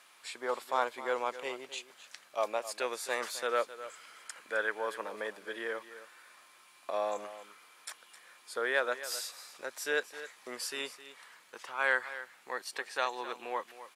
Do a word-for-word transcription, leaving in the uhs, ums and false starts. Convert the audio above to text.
You should be able to find if you go to my page. Um, that's still the same setup that it was when I made the video. Um, so yeah, that's that's it. You can see the tire where it sticks out a little bit more